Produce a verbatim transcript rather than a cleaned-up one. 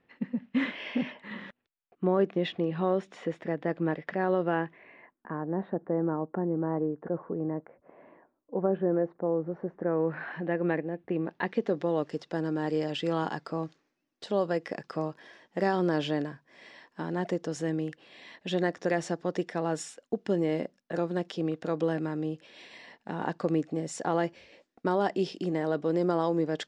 Môj dnešný host, sestra Dagmar Kráľová, a naša téma o Panne Márii trochu inak. Uvažujeme spolu so sestrou Dagmar nad tým, aké to bolo, keď Panna Mária žila ako človek, ako reálna žena na tejto zemi. Žena, ktorá sa potýkala s úplne rovnakými problémami ako my dnes, ale mala ich iné, lebo nemala umývačku